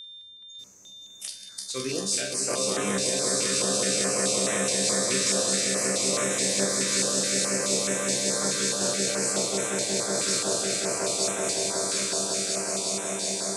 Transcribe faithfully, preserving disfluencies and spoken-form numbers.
So the insect